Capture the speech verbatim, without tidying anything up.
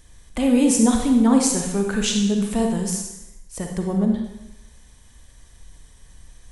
"There is nothing nicer for a cushion than feathers," said the woman.